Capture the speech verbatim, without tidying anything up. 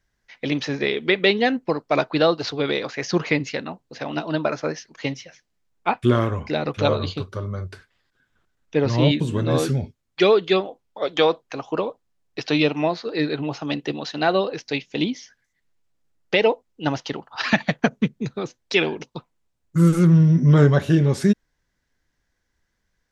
El I M S S es de, "Ve- vengan por, para cuidados de su bebé, o sea, es urgencia, ¿no? O sea, una, una embarazada es urgencias. Ah, Claro, claro, claro, claro, dije, totalmente. pero No, sí, pues no, buenísimo. yo, yo, yo te lo juro, estoy hermoso, eh, hermosamente emocionado, estoy feliz, pero nada más quiero uno, nada más quiero uno. Mm, Me imagino, sí.